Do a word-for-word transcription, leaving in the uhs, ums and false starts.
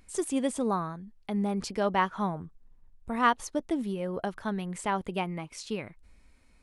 to see the salon, and then to go back home, perhaps with the view of coming south again next year.